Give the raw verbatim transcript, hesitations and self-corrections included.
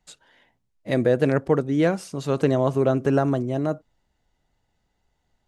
En vez de tener por días, nosotros teníamos durante la mañana